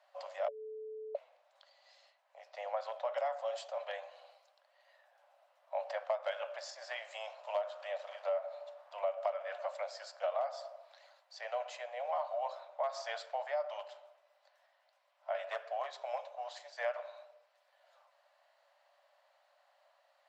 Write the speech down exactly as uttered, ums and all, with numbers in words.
E tem mais outro agravante também. Há um tempo atrás eu precisei vir do lado de dentro, ali da, do lado paralelo com a Francisco Galassi, você não tinha nenhuma rua com acesso para o viaduto. Aí depois, com muito custo, fizeram